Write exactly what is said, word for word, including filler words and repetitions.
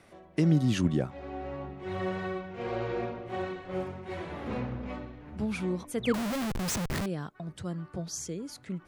Émilie Julia. Bonjour. Cet hebdomadaire est consacré à Antoine Poncet, sculpteur